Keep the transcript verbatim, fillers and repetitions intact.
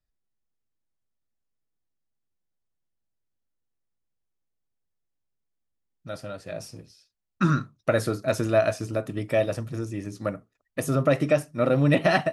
No, eso no se hace. es- Para eso haces la, haces la típica de las empresas y dices, bueno, estas son prácticas no remuneradas.